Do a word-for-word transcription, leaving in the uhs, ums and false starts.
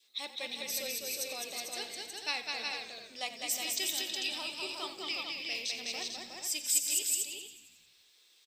happening. So it is called as a pattern. Like this, we just tell you how to complete page number sixty.